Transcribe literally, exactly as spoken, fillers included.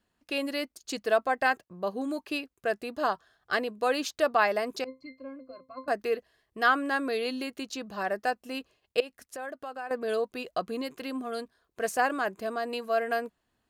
केंद्रीत चित्रपटांत बहुमुखी प्रतिभा आनी बळिश्ट बायलांचें चित्रण करपा खातीर नामना मेळिल्ली तिची भारतांतली एक चड पगार मेळोवपी अभिनेत्री म्हणून प्रसार माध्यमांनी वर्णन